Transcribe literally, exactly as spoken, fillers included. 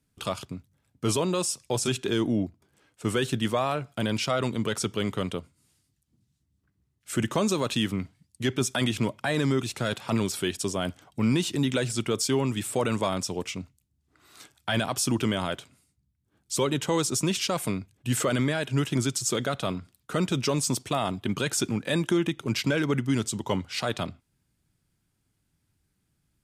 betrachten, besonders aus Sicht der E U, für welche die Wahl eine Entscheidung im Brexit bringen könnte. Für die Konservativen gibt es eigentlich nur eine Möglichkeit, handlungsfähig zu sein und nicht in die gleiche Situation wie vor den Wahlen zu rutschen. Eine absolute Mehrheit. Sollten die Tories es nicht schaffen, die für eine Mehrheit nötigen Sitze zu ergattern, könnte Johnsons Plan, den Brexit nun endgültig und schnell über die Bühne zu bekommen, scheitern.